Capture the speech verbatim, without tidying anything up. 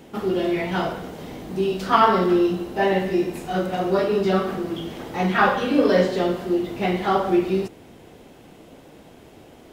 food on your health, the economy benefits of avoiding junk food, and how eating less junk food can help reduce